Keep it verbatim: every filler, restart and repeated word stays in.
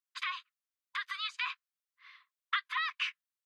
突入してアタック。